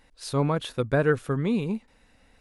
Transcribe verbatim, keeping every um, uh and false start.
So much the better for me.